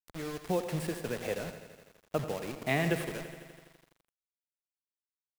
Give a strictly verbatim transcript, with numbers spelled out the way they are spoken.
Your report consists of a header, a body and a footer.